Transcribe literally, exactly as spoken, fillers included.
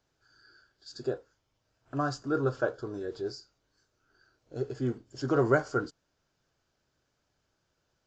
just to get a nice little effect on the edges. If you if you've got a reference